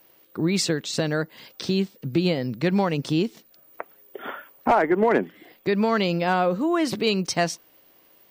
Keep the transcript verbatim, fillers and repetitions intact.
Research Center, Keith Bien. Good morning, Keith. Hi, good morning. Good morning. Uh, who is being tested